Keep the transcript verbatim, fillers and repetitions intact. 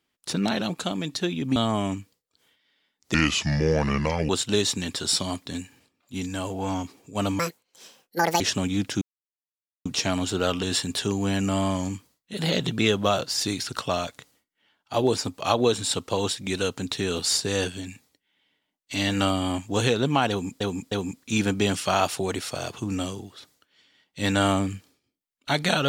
Tonight I'm coming to you. Um, this morning I was listening to something, you know, um, one of my motivational YouTube channels that I listen to, and um, it had to be about six o'clock. I wasn't, I wasn't supposed to get up until seven, and uh, well, hell, it might have, it, it even been five forty-five. Who knows? And um, I got up.